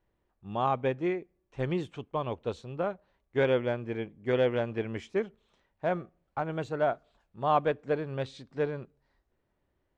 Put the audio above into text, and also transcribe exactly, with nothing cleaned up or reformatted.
mabedi temiz tutma noktasında görevlendirir, görevlendirmiştir. Hem hani mesela mabetlerin, mescitlerin